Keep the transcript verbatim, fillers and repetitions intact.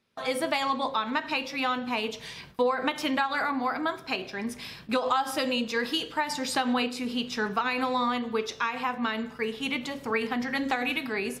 is available on my Patreon page for my ten dollars or more a month patrons. You'll also need your heat press or some way to heat your vinyl on, which I have mine preheated to three hundred thirty degrees.